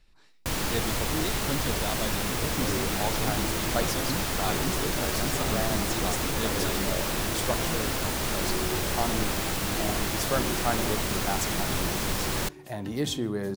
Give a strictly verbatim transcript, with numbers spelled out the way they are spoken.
Yeah, because we könnte dabei den Rhythmus all kinds of places guidance that presents around the structure of the economy, and these firms are trying to get to the mass economy. And the issue is